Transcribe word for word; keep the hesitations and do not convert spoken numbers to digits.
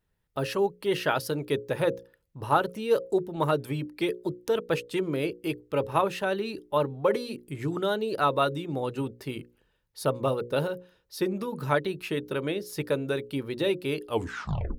अशोक के शासन के तहत भारतीय उपमहाद्वीप के उत्तर पश्चिम में एक प्रभावशाली और बड़ी यूनानी आबादी मौजूद थी, संभवतः सिंधु घाटी क्षेत्र में सिकंदर की विजय के अवशेष।